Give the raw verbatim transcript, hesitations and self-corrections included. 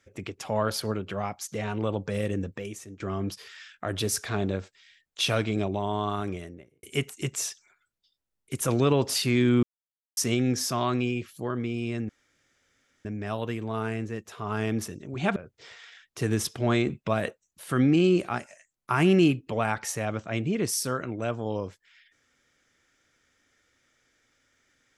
The guitar sort of drops down a little bit and the bass and drums are just kind of chugging along. And it's, it's, it's a little too sing-songy for me and the melody lines at times. And we have it to this point, but for me, I, I need Black Sabbath. I need a certain level of